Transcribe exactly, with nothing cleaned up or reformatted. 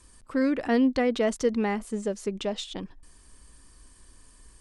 Crude, undigested masses of suggestion.